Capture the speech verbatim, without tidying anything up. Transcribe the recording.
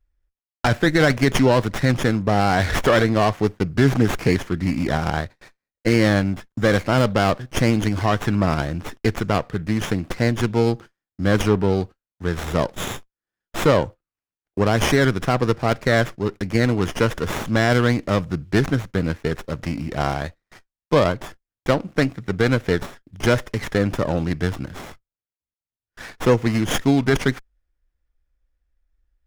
I figured I'd get you all's attention by starting off with the business case for D E I, and that it's not about changing hearts and minds. It's about producing tangible, measurable results. So what I shared at the top of the podcast, again, was just a smattering of the business benefits of D E I, but don't think that the benefits just extend to only business. So if we use school districts